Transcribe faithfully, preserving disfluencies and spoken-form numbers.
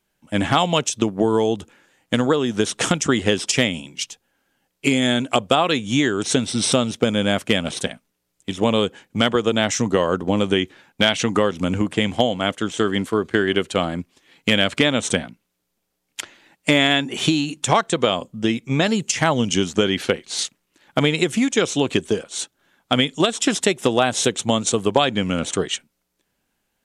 and how much the world and really this country has changed in about a year since his son's been in Afghanistan. He's one of the, member of the National Guard, one of the National Guardsmen who came home after serving for a period of time in Afghanistan. And he talked about the many challenges that he faced. I mean, if you just look at this, I mean, let's just take the last six months of the Biden administration.